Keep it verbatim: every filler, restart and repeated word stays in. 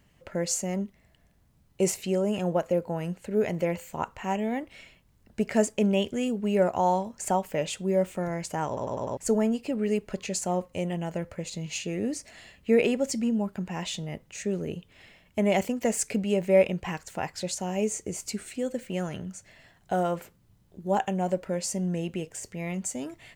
person is feeling and what they're going through and their thought pattern, because innately we are all selfish. We are for ourselves. So when you can really put yourself in another person's shoes, you're able to be more compassionate, truly. And I think this could be a very impactful exercise, is to feel the feelings of what another person may be experiencing